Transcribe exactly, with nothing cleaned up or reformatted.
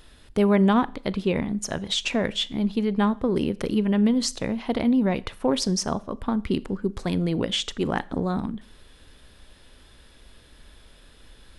They were not adherents of his church, and he did not believe that even a minister had any right to force himself upon people who plainly wished to be let alone.